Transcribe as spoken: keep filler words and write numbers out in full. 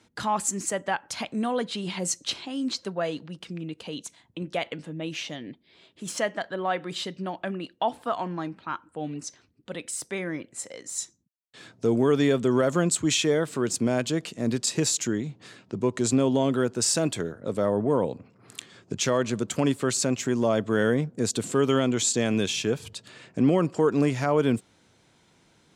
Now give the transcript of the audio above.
Carson said that technology has changed the way we communicate and get information. He said that the library should not only offer online platforms, but experiences. Though worthy of the reverence we share for its magic and its history, the book is no longer at the center of our world. The charge of a twenty-first century library is to further understand this shift, and more importantly, how it informs